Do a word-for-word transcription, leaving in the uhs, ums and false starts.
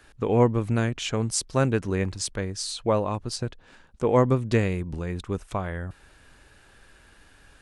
The orb of night shone splendidly into space, while opposite, the orb of day blazed with fire.